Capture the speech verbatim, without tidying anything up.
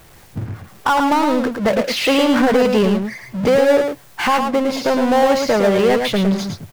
Among the extreme Haredim, there have been some more severe reactions.